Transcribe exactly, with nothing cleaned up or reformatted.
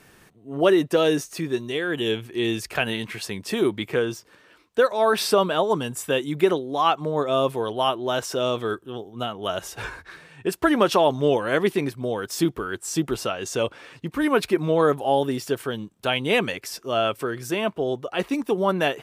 what it does to the narrative is kind of interesting too, because there are some elements that you get a lot more of or a lot less of, or well, not less. It's pretty much all more. Everything is more. It's super. It's supersized. So you pretty much get more of all these different dynamics. Uh, for example, I think the one that